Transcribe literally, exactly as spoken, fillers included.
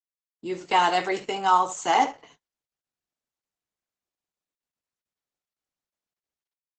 You've got everything all set?